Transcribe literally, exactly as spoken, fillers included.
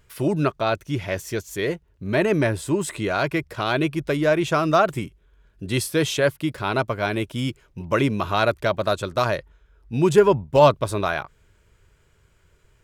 Food نقاد کی حیثیت سے، میں نے محسوس کیا کہ کھانے کی تیاری شاندار تھی، جس سے شیف کی کھانا پکانے کی بڑی مہارت کا پتہ چلتا ہے۔ مجھے وہ بہت پسند آیا۔